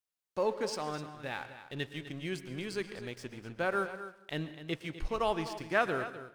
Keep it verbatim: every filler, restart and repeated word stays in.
Focus on that. And if you can use the music, it makes it even better. And if you put all these together,